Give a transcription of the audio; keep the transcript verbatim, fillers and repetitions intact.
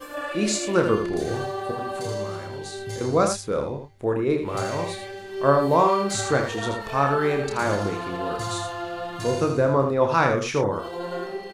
East Liverpool, forty-four miles, and Westville, forty-eight miles, are long stretches of pottery and tile-making works, both of them on the Ohio shore.